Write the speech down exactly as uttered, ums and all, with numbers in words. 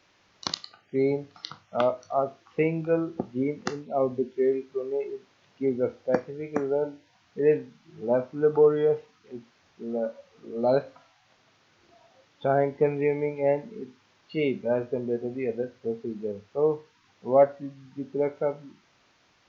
screen. Uh, a single gene in our dictated clone gives a specific result. It is less laborious, it's less time consuming, and it's cheap as compared to the other procedure. So what is the crux of